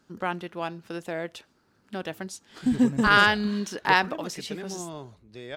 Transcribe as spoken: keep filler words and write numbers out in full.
branded one for the third. No difference. And um, but obviously she was...